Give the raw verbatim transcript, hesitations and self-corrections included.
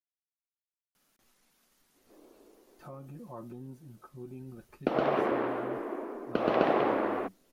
Target organs including the kidneys, liver, lungs, and brain.